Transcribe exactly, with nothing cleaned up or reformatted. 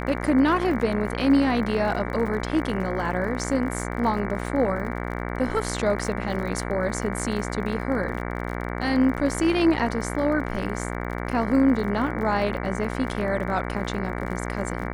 It could not have been with any idea of overtaking the latter, since, long before, the hoof-strokes of Henry's horse had ceased to be heard, and, proceeding at a slower pace, Calhoun did not ride as if he cared about catching up with his cousin.